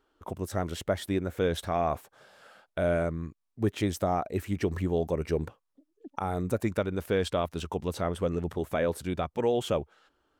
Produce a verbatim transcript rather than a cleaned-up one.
a couple of times, especially in the first half, um, which is that if you jump, you've all got to jump. And I think that in the first half, there's a couple of times when Liverpool failed to do that. But also,